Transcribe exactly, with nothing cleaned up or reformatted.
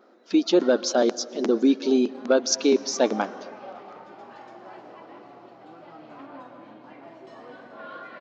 Featured websites in the weekly Webscape segment.